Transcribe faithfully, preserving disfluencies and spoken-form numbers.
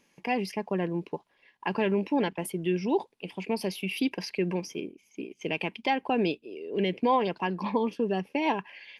jusqu'à Kuala Lumpur. À Kuala Lumpur, on a passé deux jours et franchement, ça suffit parce que bon, c'est, c'est, c'est la capitale, quoi, mais euh, honnêtement, il n'y a pas grand-chose à faire.